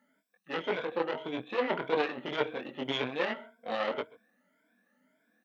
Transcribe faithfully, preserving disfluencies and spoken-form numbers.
Я сегодня хотел бы обсудить тему, которая интересна и тебе, и мне. Это